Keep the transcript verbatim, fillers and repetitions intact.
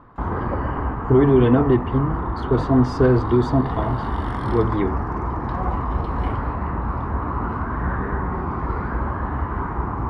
Rue de la Noble Épine, soixante-seize deux cent trente, Bois-Guillot.